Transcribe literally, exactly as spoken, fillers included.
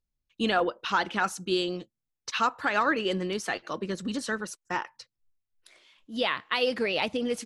you know, podcasts being top priority in the news cycle because we deserve respect. Yeah, I agree. I think it's